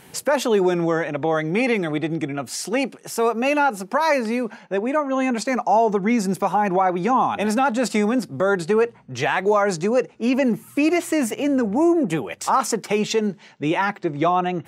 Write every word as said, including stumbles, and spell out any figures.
especially when we're in a boring meeting or we didn't get enough sleep, so it may not surprise you that we don't really understand all the reasons behind why we yawn. And it's not just humans, birds do it, jaguars do it, even fetuses in the womb do it. Oscitation, the act of yawning,